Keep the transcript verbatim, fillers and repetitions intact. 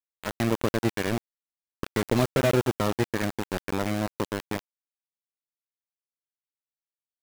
haciendo cosas diferentes. Porque ¿cómo esperar resultados diferentes de hacer las mismas cosas siempre?